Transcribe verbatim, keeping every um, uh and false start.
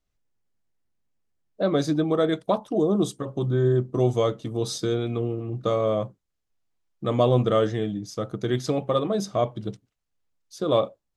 É, mas você demoraria quatro anos para poder provar que você não, não tá na malandragem ali, saca? Teria que ser uma parada mais rápida. Sei lá.